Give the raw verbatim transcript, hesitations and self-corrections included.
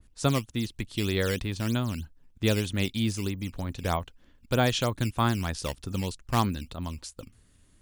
Some of these peculiarities are known, the others may easily be pointed out, but I shall confine myself to the most prominent amongst them.